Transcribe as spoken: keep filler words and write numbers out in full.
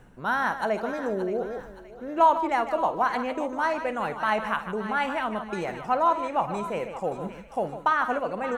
มากอะไรก็ไม่รู้รอบที่แล้วก็บอกว่าอันนี้ดูไหม้ไปหน่อยปลายผักดูไหม้ให้เอามาเปลี่ยนพอรอบนี้บอกมีเศษผมผมป้าเขาเลยบอกก็ไม่รู้